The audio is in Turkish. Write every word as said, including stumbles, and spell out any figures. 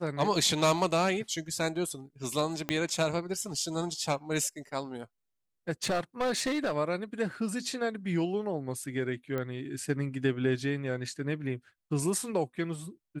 Ama Hani ışınlanma daha iyi. Çünkü sen diyorsun hızlanınca bir yere çarpabilirsin. Işınlanınca çarpma riskin kalmıyor. e, çarpma şey de var hani bir de hız için hani bir yolun olması gerekiyor hani senin gidebileceğin yani işte ne bileyim hızlısın da okyanus